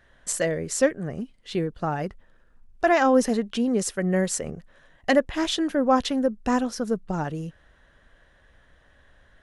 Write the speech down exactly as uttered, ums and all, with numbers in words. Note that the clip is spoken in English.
"Necessary, certainly," she replied, "but I always had a genius for nursing, and a passion for watching the battles of the body."